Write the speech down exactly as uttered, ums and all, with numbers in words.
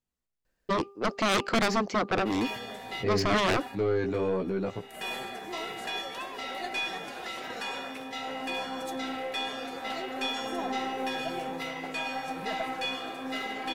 Ok, cobra sentido para mí. No eh, sabía. Lo de, lo, lo de la familia.